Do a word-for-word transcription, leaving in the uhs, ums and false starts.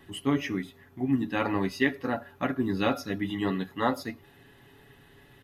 устойчивость гуманитарного сектора Организации Объединенных Наций,